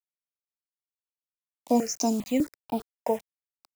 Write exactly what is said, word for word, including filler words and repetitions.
константин окко